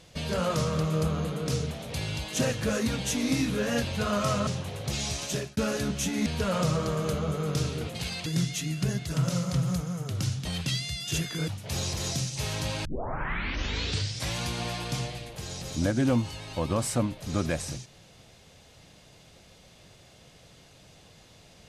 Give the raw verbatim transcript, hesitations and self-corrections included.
Čekajući vetar, čekajući dan, čekajući vetar, čekaj. Nedeljom od osam do deset.